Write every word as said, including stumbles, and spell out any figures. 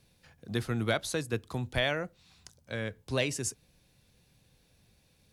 different websites that compare uh, places